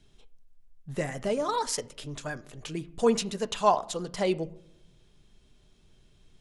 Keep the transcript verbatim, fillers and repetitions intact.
"There they are," said the king triumphantly, pointing to the tarts on the table.